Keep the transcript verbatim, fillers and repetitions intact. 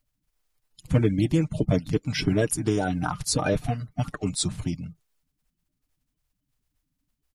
Von den Medien propagierten Schönheitsidealen nachzueifern, macht unzufrieden.